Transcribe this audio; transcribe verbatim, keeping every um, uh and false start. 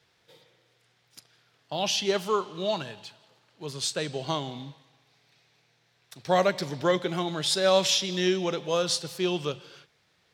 All she ever wanted was a stable home. A product of a broken home herself, she knew what it was to feel the